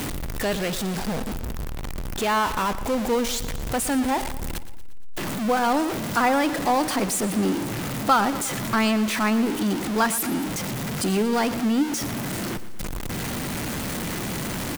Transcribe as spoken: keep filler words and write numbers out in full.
कर रही हूँ। क्या आपको गोश्त पसंद है? Well, I like all types of meat, but I am trying to eat less meat. Do you like meat?